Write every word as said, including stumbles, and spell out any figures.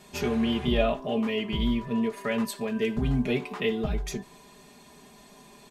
social media or maybe even your friends, when they win big, they like to